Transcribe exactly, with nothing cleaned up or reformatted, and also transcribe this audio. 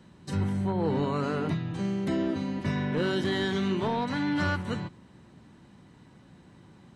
before. 'Cause in a moment of